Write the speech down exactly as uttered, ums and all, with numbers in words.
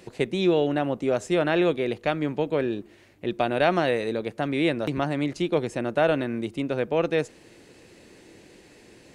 objetivo, una motivación, algo que les cambie un poco el, el panorama de, de lo que están viviendo. Hay más de mil chicos que se anotaron en distintos deportes.